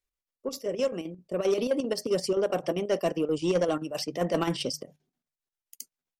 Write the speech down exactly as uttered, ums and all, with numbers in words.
Posteriorment treballaria d'investigació al Departament de Cardiologia de la Universitat de Manchester.